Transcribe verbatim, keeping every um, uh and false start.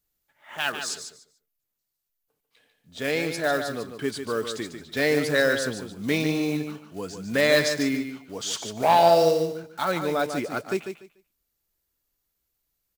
Harrison. James Harrison of the Pittsburgh Steelers. James Harrison was mean, was nasty, was strong. I ain't gonna lie to you. I think